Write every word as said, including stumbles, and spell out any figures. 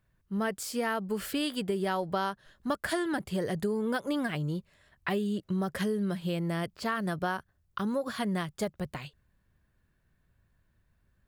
ꯃꯠꯁ꯭ꯌꯥ ꯕꯨꯐꯦꯒꯤꯗ ꯌꯥꯎꯕ ꯃꯈꯜ ꯃꯊꯦꯜ ꯑꯗꯨ ꯉꯛꯅꯤꯡꯉꯥꯏꯅꯤ! ꯑꯩ ꯃꯈꯜ ꯍꯦꯟꯅ ꯆꯥꯅꯕ ꯑꯃꯨꯛ ꯍꯟꯅ ꯆꯠꯄ ꯇꯥꯏ꯫